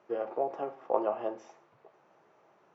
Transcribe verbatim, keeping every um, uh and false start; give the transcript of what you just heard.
You have more time on your hands.